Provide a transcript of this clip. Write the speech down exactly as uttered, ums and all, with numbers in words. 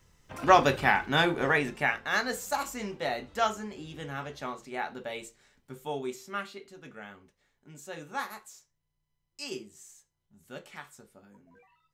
Rubber Cat, no, Eraser Cat, and Assassin Bear doesn't even have a chance to get at the base before we smash it to the ground. And so that is the Cataphone.